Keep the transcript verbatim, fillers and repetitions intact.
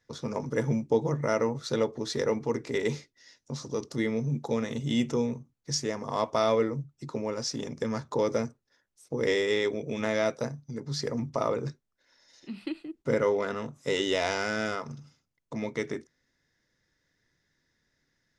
Su nombre es un poco raro, se lo pusieron porque nosotros tuvimos un conejito que se llamaba Pablo y como la siguiente mascota fue u- una gata, le pusieron Pabla. Pero bueno, ella como que te-